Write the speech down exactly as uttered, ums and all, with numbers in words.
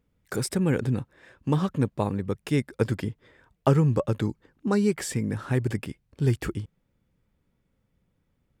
ꯀꯁꯇꯃꯔ ꯑꯗꯨꯅ ꯃꯍꯥꯛꯅ ꯄꯥꯝꯂꯤꯕ ꯀꯦꯛ ꯑꯗꯨꯒꯤ ꯑꯔꯨꯝꯕ ꯑꯗꯨ ꯃꯌꯦꯛ ꯁꯦꯡꯅ ꯍꯥꯏꯕꯗꯒꯤ ꯂꯩꯊꯣꯛꯏ ꯫